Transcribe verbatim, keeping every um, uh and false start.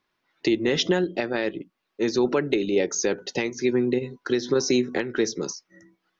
The National Aviary is open daily except Thanksgiving Day, Christmas Eve and Christmas.